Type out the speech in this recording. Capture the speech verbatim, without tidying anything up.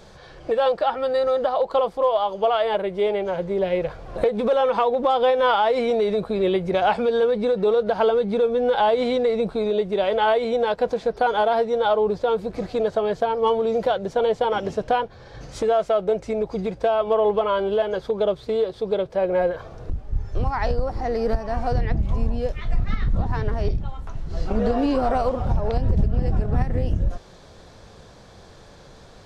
nidaamka Axmed inuu indhaha u kala furo aqbala ayaan rajaynaynaa hadii la hayra Jubbaland waxa ugu baaqaynaa aayihiina idinku idin la jira Axmed lama jiro dawladda lama jiro midna aayihiina idinku idin la jira in aayihiina ka tashataan araahdiina aruurisaan fikirkiina sameysaan maamul idinka dhisanaysaan aad dhisataan sidaas aad dantiina ku jirtaa mar walbana aan ilaahay isku garabsiyo isku garab taagnaada magacayga waxa la yiraahdaa Hodan Cabdiiriye waxaan ahay gudoomiye hore ururka haweenka degmada Garbaharey